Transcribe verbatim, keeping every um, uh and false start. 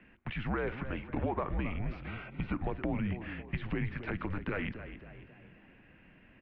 which is rare for me, but what that means is that my body is ready to take on the day.